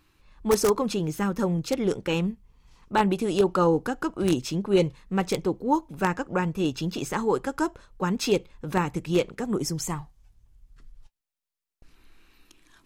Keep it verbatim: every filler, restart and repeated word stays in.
Một số công trình giao thông chất lượng kém. Ban Bí thư yêu cầu các cấp ủy chính quyền, Mặt trận Tổ quốc và các đoàn thể chính trị xã hội các cấp quán triệt và thực hiện các nội dung sau.